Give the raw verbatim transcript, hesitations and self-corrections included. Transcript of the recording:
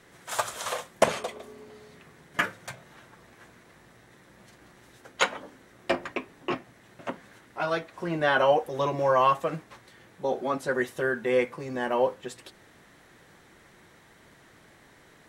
I like to clean that out a little more often. About once every third day I clean that out just to keep